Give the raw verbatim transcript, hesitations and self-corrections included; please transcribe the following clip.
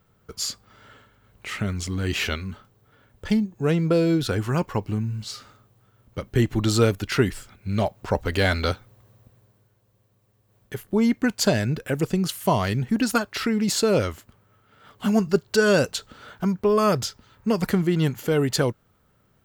Translation. Paint rainbows over our problems. But people deserve the truth, not propaganda. If we pretend everything's fine, who does that truly serve? I want the dirt and blood, not the convenient fairy tale